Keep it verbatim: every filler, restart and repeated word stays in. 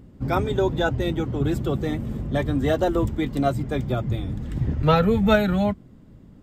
कम ही लोग जाते हैं जो टूरिस्ट होते हैं, लेकिन ज्यादा लोग पीर चनासी तक जाते हैं। मारूफ भाई रोड